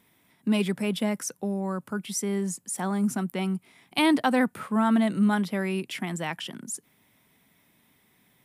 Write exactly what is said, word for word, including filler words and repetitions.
major paychecks or purchases, selling something, and other prominent monetary transactions.